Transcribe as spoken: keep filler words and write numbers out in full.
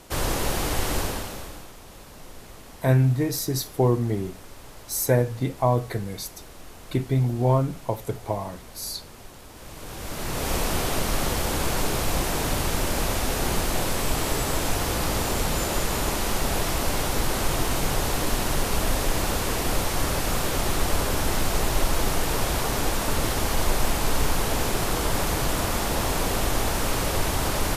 "And this is for me," said the alchemist, keeping one of the parts.